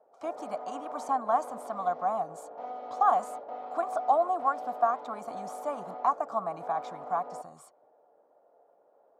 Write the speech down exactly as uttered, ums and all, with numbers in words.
fifty to eighty percent less than similar brands. Plus, Quince only works with factories that use safe and ethical manufacturing practices.